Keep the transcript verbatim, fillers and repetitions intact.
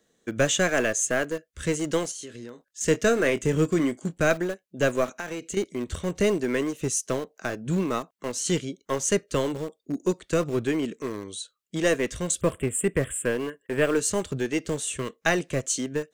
Bachar al-Assad, président syrien, cet homme a été reconnu coupable d'avoir arrêté une trentaine de manifestants à Douma, en Syrie, en septembre ou octobre deux mille onze. Il avait transporté ces personnes vers le centre de détention Al-Khatib